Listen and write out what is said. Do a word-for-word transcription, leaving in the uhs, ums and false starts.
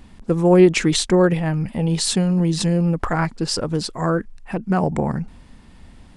The voyage restored him, and he soon resumed the practice of his art at Melbourne.